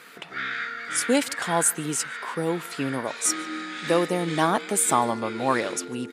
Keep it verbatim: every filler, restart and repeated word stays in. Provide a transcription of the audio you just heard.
Swift calls these crow funerals, though they're not the solemn memorials we